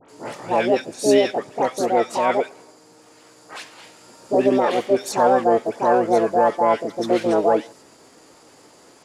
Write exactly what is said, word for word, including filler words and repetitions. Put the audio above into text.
I have yet to see it, but Quetzalcoatl's have it. They did not with this tower, but the towers never brought back its original light.